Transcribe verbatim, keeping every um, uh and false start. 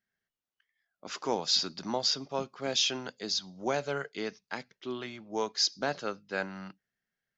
Of course, the most important question is whether it actually works better than